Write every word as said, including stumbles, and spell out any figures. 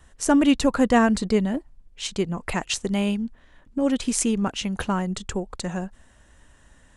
Somebody took her down to dinner. She did not catch the name, nor did he seem much inclined to talk to her.